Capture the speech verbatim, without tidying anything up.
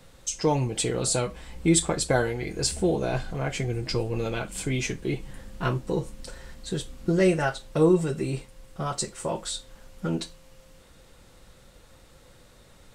strong material, so use quite sparingly. There's four there. I'm actually going to draw one of them out. Three should be ample. So just lay that over the Arctic fox and